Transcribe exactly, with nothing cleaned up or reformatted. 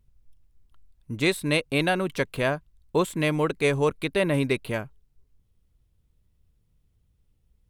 ਜਿਸ ਨੇ ਇਨ੍ਹਾਂ ਨੂੰ ਚਖਿਆ, ਉਸ ਨੇ ਮੁੜ ਕੇ ਹੋਰ ਕਿਤੇ ਨਹੀਂ ਦੇਖਿਆ.